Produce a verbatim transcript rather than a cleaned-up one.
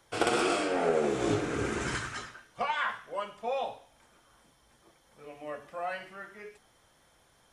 Ha! One pull. A little more prime for a good